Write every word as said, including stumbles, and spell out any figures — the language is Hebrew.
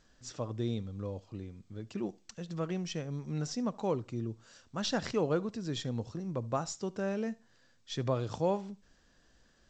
צפרדעים הם לא אוכלים, וכאילו, יש דברים שהם מנסים הכל, כאילו, מה שהכי הורג אותי זה שהם אוכלים בבסטות האלה, שברחוב,